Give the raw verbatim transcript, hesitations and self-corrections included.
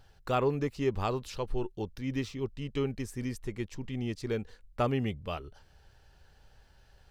কারণ দেখিয়ে ভারত সফর ও ত্রিদেশীয় টি টোয়েন্টি সিরিজ থেকে ছুটি নিয়েছিলেন তামিম ইকবাল